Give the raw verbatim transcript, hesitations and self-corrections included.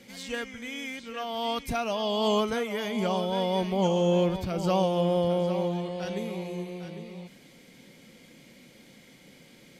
جبریل را تراله یا مرتضی علی